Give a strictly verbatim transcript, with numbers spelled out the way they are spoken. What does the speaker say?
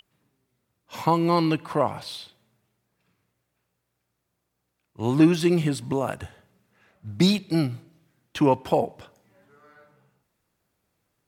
hung on the cross, losing his blood, beaten to a pulp,